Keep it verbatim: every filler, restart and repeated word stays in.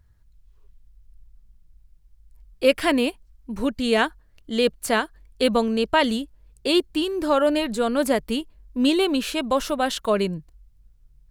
এখানে ভুটিয়া, লেপচা এবং নেপালি এই তিন ধরনের জনজাতি মিলেমিশে বসবাস করেন।